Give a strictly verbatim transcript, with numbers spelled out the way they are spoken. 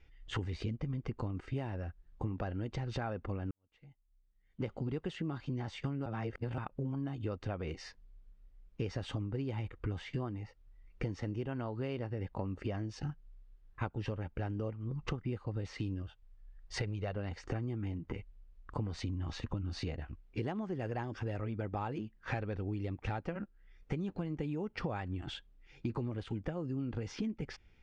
suficientemente confiada como para no echar llave por la noche, descubrió que su imaginación lo abairra una y otra vez. Esas sombrías explosiones que encendieron hogueras de desconfianza, a cuyo resplandor muchos viejos vecinos se miraron extrañamente, como si no se conocieran. El amo de la granja de River Valley, Herbert William Clutter, tenía cuarenta y ocho años, y como resultado de un reciente